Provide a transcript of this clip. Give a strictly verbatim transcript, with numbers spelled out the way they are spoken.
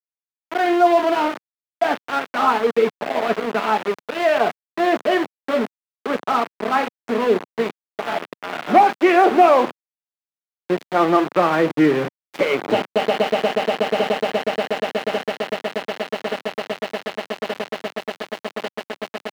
Bring the woman out. Let her die before his eyes. Here is Himson with her bright throat beside her. Not here, no. It shall not die here. Take it.